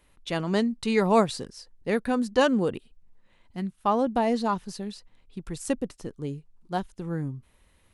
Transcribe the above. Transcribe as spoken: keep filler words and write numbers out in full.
"Gentlemen, to your horses! There comes Dunwoodie!" And, followed by his officers, he precipitately left the room.